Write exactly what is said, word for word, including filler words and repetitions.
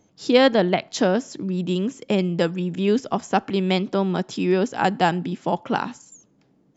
Here the lectures readings and the reviews of supplemental materials are done before class